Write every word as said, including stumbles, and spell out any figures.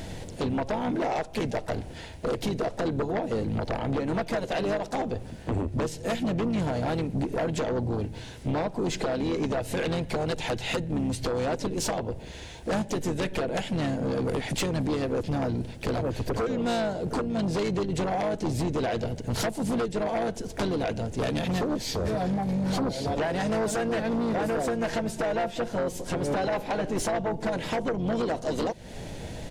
المطاعم لا اكيد اقل، اكيد اقل بهوايه المطاعم لانه ما كانت عليها رقابه. بس احنا بالنهايه انا ارجع واقول ماكو اشكاليه اذا فعلا كانت حد حد من مستويات الاصابه. انت تتذكر احنا حكينا بها باثناء الكلام، كل ما كل ما نزيد الاجراءات تزيد الاعداد، نخفف الاجراءات تقل الاعداد. يعني احنا يعني احنا وصلنا يعني وصلنا خمسة آلاف شخص، خمسة آلاف حاله اصابه وكان حظر مغلق اغلق